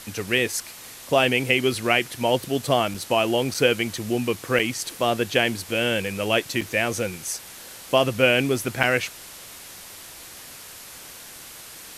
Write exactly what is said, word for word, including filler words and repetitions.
to risk, claiming he was raped multiple times by long-serving Toowoomba priest Father James Byrne in the late two thousands. Father Byrne was the parish